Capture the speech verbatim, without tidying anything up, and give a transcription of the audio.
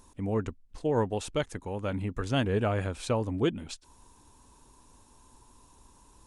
A more deplorable spectacle than he presented I have seldom witnessed.